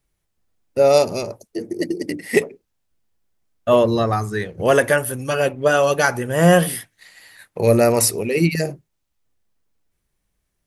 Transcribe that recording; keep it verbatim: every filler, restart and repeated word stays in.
اه اه. اه والله العظيم، ولا كان في دماغك بقى وجع دماغ ولا مسؤولية؟